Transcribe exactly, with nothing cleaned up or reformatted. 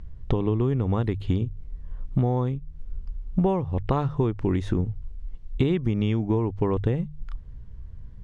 তললৈ নমা দেখি মই বৰ হতাশ হৈ পৰিছোঁ। এই বিনিয়োগৰ ওপৰতে